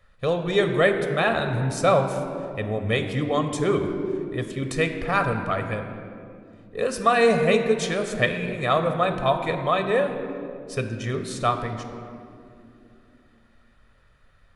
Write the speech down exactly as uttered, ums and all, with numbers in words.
He'll be a great man himself, and will make you one too, if you take pattern by him. Is my handkerchief hanging out of my pocket, my dear? Said the Jew, stopping.